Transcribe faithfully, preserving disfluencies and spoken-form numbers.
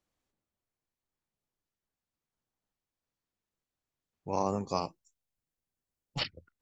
わあ、なんか、